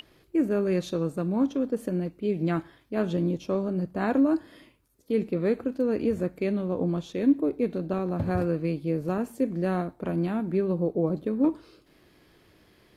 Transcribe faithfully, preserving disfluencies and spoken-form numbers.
І залишила замочуватися на півдня. Я вже нічого не терла, тільки викрутила і закинула у машинку і додала гелевий засіб для прання білого одягу.